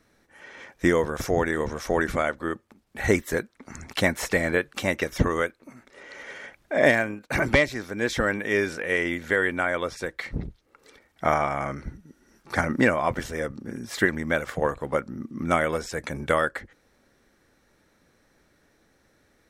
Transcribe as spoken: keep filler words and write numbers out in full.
The over forty, over forty-five group hates it, can't stand it, can't get through it. And Banshees of Inisherin is a very nihilistic, um, kind of, you know, obviously a, extremely metaphorical, but nihilistic and dark